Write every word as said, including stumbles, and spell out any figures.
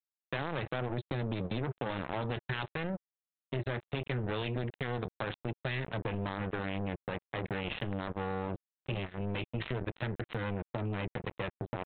salad. I thought it was going to be beautiful, and all that happened is I've taken really good care of the parsley plant. I've been monitoring its like hydration levels and making sure the temperature and the sunlight that it gets is